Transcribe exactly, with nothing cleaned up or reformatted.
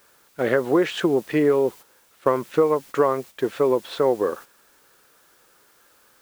I have wished to appeal from Philip drunk to Philip sober.